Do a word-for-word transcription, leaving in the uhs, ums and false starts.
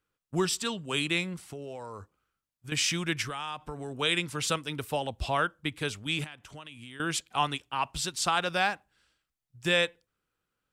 we're still waiting for the shoe to drop, or we're waiting for something to fall apart because we had twenty years on the opposite side of that, that